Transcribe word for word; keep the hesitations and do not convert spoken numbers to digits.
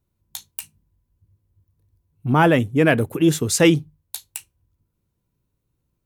Malam yana da kuɗi sosai.